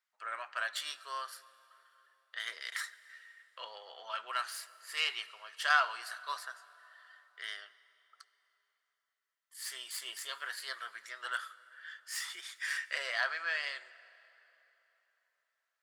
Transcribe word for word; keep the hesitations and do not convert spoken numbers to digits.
programas para chicos, eh, o, o algunas series como El Chavo y esas cosas. Eh, sí, sí, siempre siguen repitiéndolo. Sí, eh, a mí me...